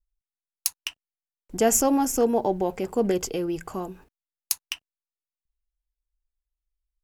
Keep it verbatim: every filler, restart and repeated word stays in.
Jasomo somo oboke kobet e wi kom.